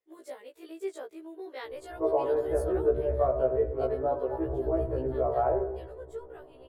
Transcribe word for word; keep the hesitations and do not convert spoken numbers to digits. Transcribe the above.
ମୁଁ ଜାଣିଥିଲି ଯେ ଯଦି ମୁଁ ମୋ ମ୍ୟାନେଜରଙ୍କ ବିରୋଧରେ ସ୍ୱର ଉଠାଇଥାନ୍ତି ତେବେ ମୋ ଦଳର କ୍ଷତି ହୋଇଥାନ୍ତା, ତେଣୁ ମୁଁ ଚୁପ୍ ରହିଲି।